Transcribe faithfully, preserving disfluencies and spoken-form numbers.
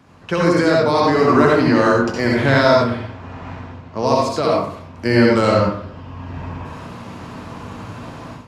Kelly's dad, Bobby, owned a wrecking yard and had a lot of stuff. And uh,